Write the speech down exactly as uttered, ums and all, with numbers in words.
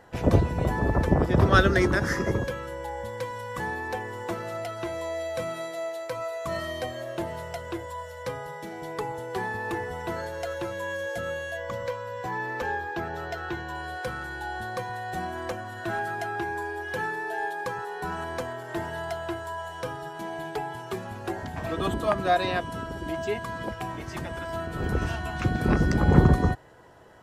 मुझे तो मालूम नहीं था। तो दोस्तों हम जा रहे हैं अब नीचे नीचे का